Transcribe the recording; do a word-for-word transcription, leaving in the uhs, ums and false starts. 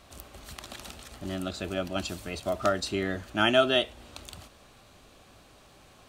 And then it looks like we have a bunch of baseball cards here. Now I know that